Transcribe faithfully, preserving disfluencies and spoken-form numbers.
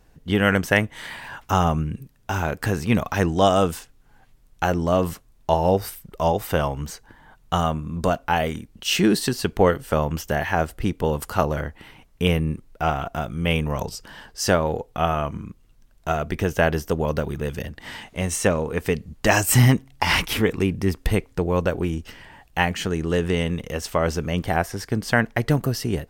You know what I'm saying? Um, uh, 'cause you know, I love, I love all, all films. Um, but I choose to support films that have people of color in, uh, uh main roles. So, um, uh, because that is the world that we live in. And so if it doesn't accurately depict the world that we actually live in as far as the main cast is concerned, I don't go see it.